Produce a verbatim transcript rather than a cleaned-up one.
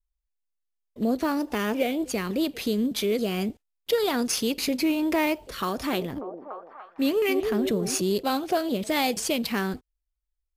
魔方达人蒋丽萍直言，这样其实就应该淘汰了。名人堂主席王峰也在现场。